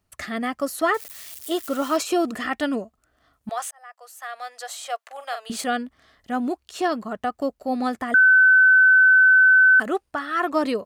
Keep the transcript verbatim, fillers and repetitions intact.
खानाको स्वाद एक रहस्योद्घाटन हो, मसलाको सामञ्जस्यपूर्ण मिश्रण र मुख्य घटकको कोमलताले सीमाहरू पार गऱ्यो।